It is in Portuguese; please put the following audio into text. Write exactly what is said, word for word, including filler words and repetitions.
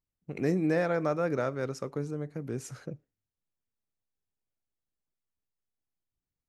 Nem, nem era nada grave, era só coisa da minha cabeça.